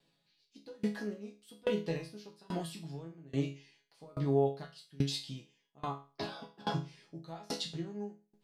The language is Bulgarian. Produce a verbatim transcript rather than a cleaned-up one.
И той вика, нали, супер интересно, защото само може да си говорим, нали, какво е било, как исторически. А, оказва се, че примерно